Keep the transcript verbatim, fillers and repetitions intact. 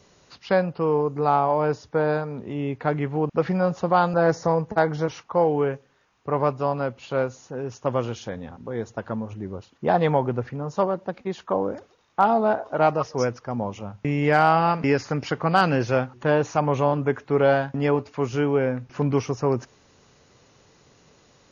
sprzętu dla O S P i K G W. Dofinansowane są także szkoły prowadzone przez stowarzyszenia, bo jest taka możliwość. Ja nie mogę dofinansować takiej szkoły, ale Rada Sołecka może. Ja jestem przekonany, że te samorządy, które nie utworzyły Funduszu Sołeckiego,